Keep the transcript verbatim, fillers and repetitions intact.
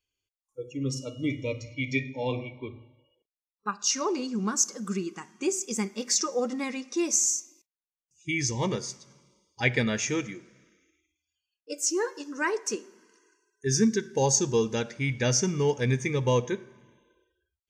But you must admit that he did all he could. But surely you must agree that this is an extraordinary case. He is honest, I can assure you. It's here in writing. Isn't it possible that he doesn't know anything about it?